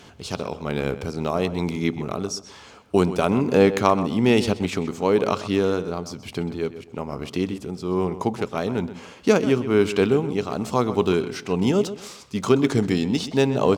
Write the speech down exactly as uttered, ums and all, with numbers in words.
Ich hatte auch meine Personalien hingegeben und alles. Und dann äh, kam eine E-Mail, ich hatte mich schon gefreut, ach hier, da haben sie bestimmt hier nochmal bestätigt und so und guckte rein und ja, Ihre Bestellung, Ihre Anfrage wurde storniert. Die Gründe können wir Ihnen nicht nennen, aus